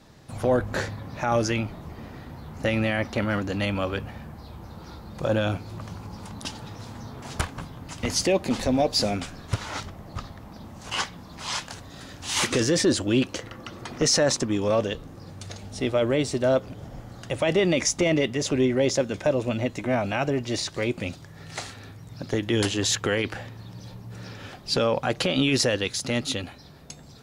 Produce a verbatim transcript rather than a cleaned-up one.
fork housing thing there. I can't remember the name of it, but uh, it still can come up some because this is weak. This has to be welded. See, if I raise it up, if I didn't extend it, this would be raised up, the pedals wouldn't hit the ground. Now they're just scraping. What they do is just scrape. So I can't use that extension.